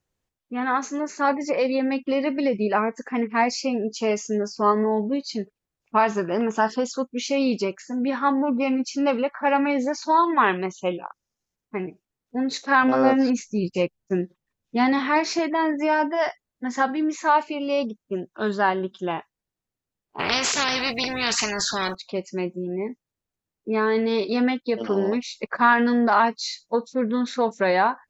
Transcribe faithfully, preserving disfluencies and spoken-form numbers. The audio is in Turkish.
Yani aslında sadece ev yemekleri bile değil. Artık hani her şeyin içerisinde soğan olduğu için farz edelim. Mesela fast food bir şey yiyeceksin. Bir hamburgerin içinde bile karamelize soğan var mesela. Hani onu çıkarmalarını Evet. isteyeceksin. Yani her şeyden ziyade mesela bir misafirliğe gittin özellikle. Yani ev sahibi bilmiyor senin soğan tüketmediğini. Yani yemek Hı hı. yapılmış, e, karnın da aç, oturdun sofraya.